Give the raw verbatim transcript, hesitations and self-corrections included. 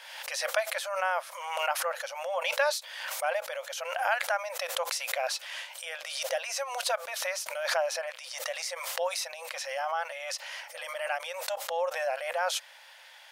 Que sepáis que son una, unas flores que son muy bonitas, ¿vale? Pero que son altamente tóxicas. Y el digitalism muchas veces no deja de ser el digitalism poisoning, que se llaman, es el envenenamiento por dedaleras.